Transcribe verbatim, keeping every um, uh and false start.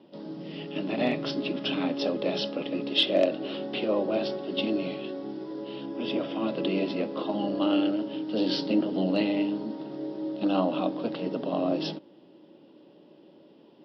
And that accent you've tried so desperately to shed, pure West Virginia. What is your father do? Is he a coal miner? Does he stink of the land? And oh, how quickly the boys